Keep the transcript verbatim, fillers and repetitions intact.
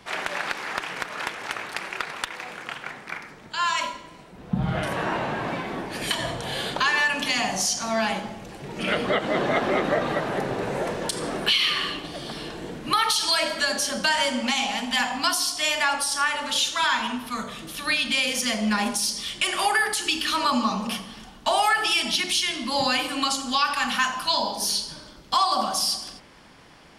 Aye. I'm Adam Kaz. All right. Much like the Tibetan man that must stand outside of a shrine for three days and nights in order to become a monk, or the Egyptian boy who must walk on hot coals, all of us